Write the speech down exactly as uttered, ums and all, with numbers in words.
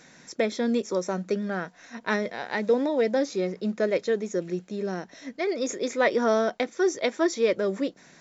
special needs or something lah. I I I don't know whether she has intellectual disability lah. Then it's it's like her at first at first she had a weak